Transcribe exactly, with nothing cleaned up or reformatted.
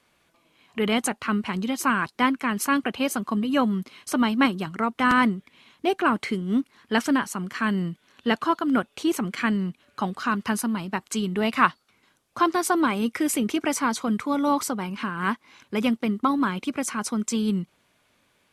โดยได้จัดทำแผนยุทธศาสตร์ด้านการสร้างประเทศสังคมนิยมสมัยใหม่อย่างรอบด้านได้กล่าวถึงลักษณะสำคัญและข้อกำหนดที่สำคัญของความทันสมัยแบบจีนด้วยค่ะความทันสมัยคือสิ่งที่ประชาชนทั่วโลกแสวงหาและยังเป็นเป้าหมายที่ประชาชนจีน